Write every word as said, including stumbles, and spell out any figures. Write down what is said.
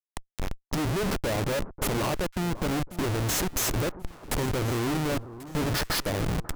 Die Höchberger verlagerten dann ihren Sitz weg von der Ruine Hirschstein.